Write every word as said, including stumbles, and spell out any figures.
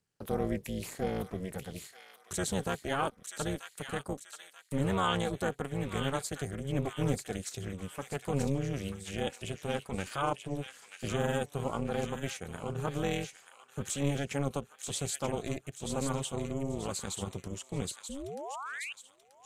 motorovitých podnikatelích. Přesně tak. Já tady tak jako minimálně u té první generace těch lidí, nebo u některých z těch lidí, fakt jako nemůžu říct, že, že to jako nechápu, že toho Andreje Babiše neodhadli. Upřímně řečeno to, co se stalo i, i podle mého soudu, vlastně jsou na to průzkumy.